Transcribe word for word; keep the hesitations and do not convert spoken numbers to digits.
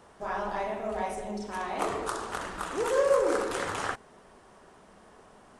Wild Idaho Rising Tide. Woo-hoo!